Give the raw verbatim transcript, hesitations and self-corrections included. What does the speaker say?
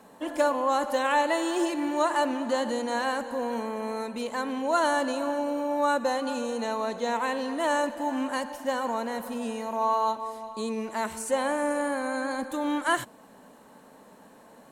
الكرة عليهم وأمددناكم بأموال وبنين وجعلناكم أكثر نفيرا إن أحسنتم أحسنتم